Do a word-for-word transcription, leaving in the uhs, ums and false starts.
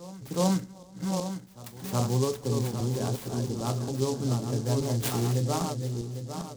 რომ საბოლოოდ ყველაფერი ასრულდება, გეუბნებათ და განსხვავდება